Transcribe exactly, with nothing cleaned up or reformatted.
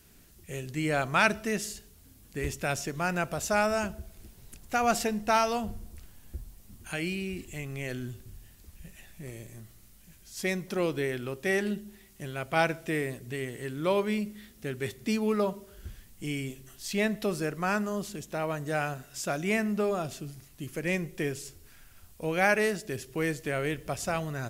El día martes de esta semana pasada estaba sentado ahí en el eh, centro del hotel, en la parte del lobby, del vestíbulo, y cientos de hermanos estaban ya saliendo a sus diferentes hogares después de haber pasado una